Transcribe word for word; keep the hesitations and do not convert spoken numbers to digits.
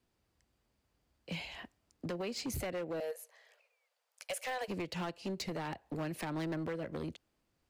the way she said it was, it's kind of like if you're talking to that one family member that really